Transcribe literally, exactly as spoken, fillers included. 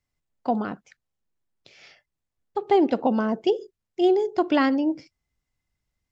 κομμάτι. Το πέμπτο κομμάτι είναι το planning